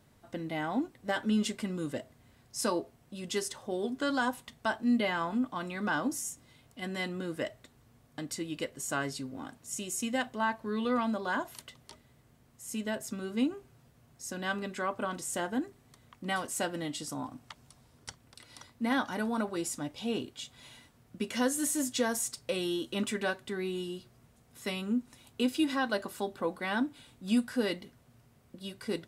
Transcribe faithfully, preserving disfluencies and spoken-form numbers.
up and down, that means you can move it. So you just hold the left button down on your mouse and then move it until you get the size you want. See, see that black ruler on the left? See, that's moving. So now I'm going to drop it onto seven. Now it's seven inches long. Now I don't want to waste my page. Because this is just a introductory thing, if you had like a full program, you could you could